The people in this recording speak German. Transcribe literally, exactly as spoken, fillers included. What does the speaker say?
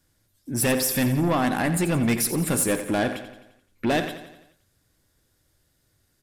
Selbst wenn nur ein einziger Mix unversehrt bleibt, bleibt